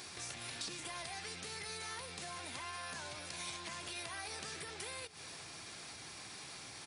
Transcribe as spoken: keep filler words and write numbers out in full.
She's got everything that I don't have. How can I ever compete?